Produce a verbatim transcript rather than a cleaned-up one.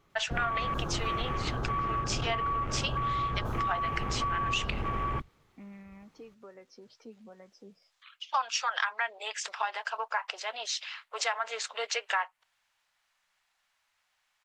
পড়াশোনাও নেই, কিছুই নেই, শুধু ঘুরছি আর ঘুরছি এবং ভয় দেখাচ্ছি মানুষকে। উম ঠিক বলেছিস, ঠিক বলেছিস। শোন শোন, আমরা নেক্সট ভয় দেখাবো কাকে জানিস? ওই যে আমাদের স্কুলের যে গার্ড